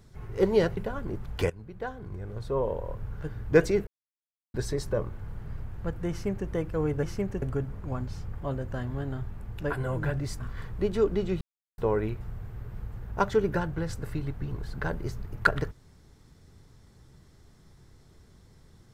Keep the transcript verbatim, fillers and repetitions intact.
And yet, it done. It can be done, you know. So but that's it. The system. But they seem to take away. They seem to be the good ones all the time, ano? Like, ano, God is. Did you did you hear the story? Actually, God bless the Philippines. God is. God, the